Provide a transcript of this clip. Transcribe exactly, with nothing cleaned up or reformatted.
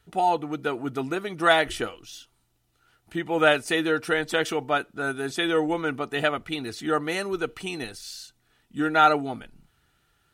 Paul, with the with the living drag shows, people that say they're transsexual, but uh, they say they're a woman, but they have a penis. You're a man with a penis. You're not a woman.